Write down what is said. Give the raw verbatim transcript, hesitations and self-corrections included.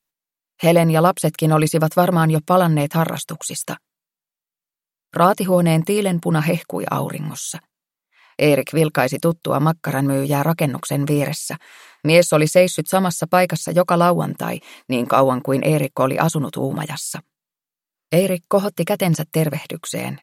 Helen ja lapsetkin olisivat varmaan jo palanneet harrastuksista. Raatihuoneen tiilenpuna hehkui auringossa. Erik vilkaisi tuttua makkaranmyyjää rakennuksen vieressä. Mies oli seissyt samassa paikassa joka lauantai, niin kauan kuin Erik oli asunut Uumajassa. Erik kohotti kätensä tervehdykseen